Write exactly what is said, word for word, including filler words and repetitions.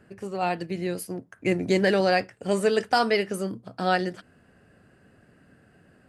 kızı vardı biliyorsun. Yani genel olarak hazırlıktan beri kızın hali